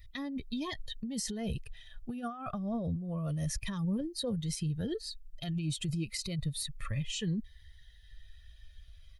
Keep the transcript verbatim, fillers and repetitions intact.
And yet, Miss Lake, we are all more or less cowards or deceivers, at least to the extent of suppression.